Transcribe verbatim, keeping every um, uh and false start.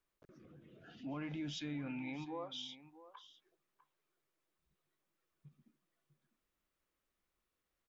What did you say your name was?